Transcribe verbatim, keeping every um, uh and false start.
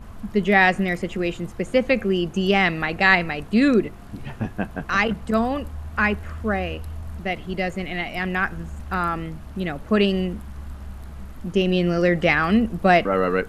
the Jazz in their situation, specifically D M, my guy, my dude. I don't, I pray that he doesn't, and I, I'm not, um, you know, putting Damian Lillard down, but right, right, right.